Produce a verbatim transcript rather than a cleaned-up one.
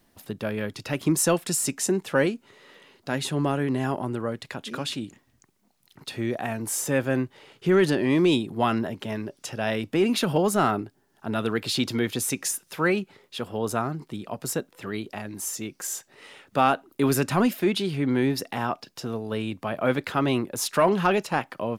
off the doyo to take himself to six and three. Daishomaru now on the road to Kachikoshi. Two and seven. Hiradoumi won again today, beating Shahozan. Another Rikishi to move to six three. Shahozan, the opposite, three and six. But it was Atami Fuji who moves out to the lead by overcoming a strong hug attack of